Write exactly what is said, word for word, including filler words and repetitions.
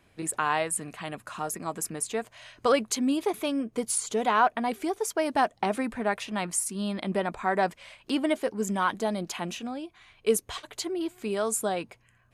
these eyes and kind of causing all this mischief. But like, to me, the thing that stood out, and I feel this way about every production I've seen and been a part of, even if it was not done intentionally, is Puck to me feels like